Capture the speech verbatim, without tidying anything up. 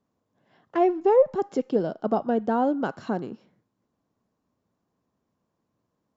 I am very particular about my Dal Makhani